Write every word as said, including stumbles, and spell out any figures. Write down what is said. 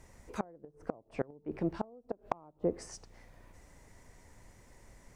part of the sculpture will be composed of objects